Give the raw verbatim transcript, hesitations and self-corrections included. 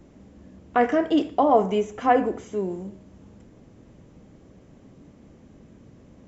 I can't eat all of this Kalguksu